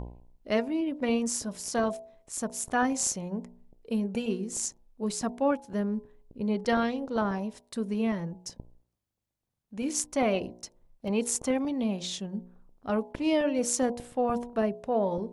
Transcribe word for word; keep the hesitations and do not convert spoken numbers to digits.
Every remains of self-subsisting in these, we support them in a dying life to the end. This state and its termination are clearly set forth by Paul